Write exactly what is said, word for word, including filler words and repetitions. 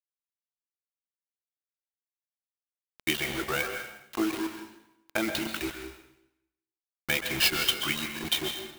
Feeling the breath fully and deeply, making sure to breathe into